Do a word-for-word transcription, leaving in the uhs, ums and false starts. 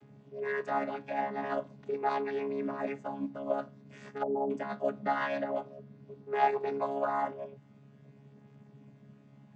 น่าจะโดนแกล้งแล้วที่บ้านมันยังมีหมาอยู่สองตัวเราลงจากอดได้แล้วแม่งเป็นเบาหวาน